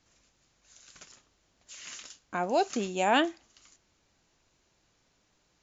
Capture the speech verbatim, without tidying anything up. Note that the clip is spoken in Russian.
а вот и я